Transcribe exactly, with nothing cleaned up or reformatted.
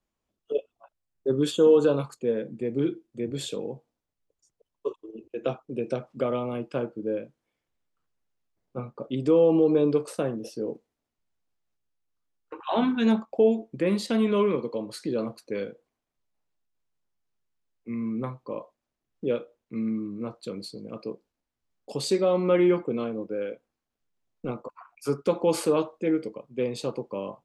デブ症じゃなくて、デブ、デブ症外に出た、出たがらないタイプで、なんか移動もめんどくさいんですよ。あんまりなんかこう、電車に乗るのとかも好きじゃなくて、うん、なんか、いや、うん、なっちゃうんですよね。あと、腰があんまり良くないので、なんかずっとこう座ってるとか、電車とか、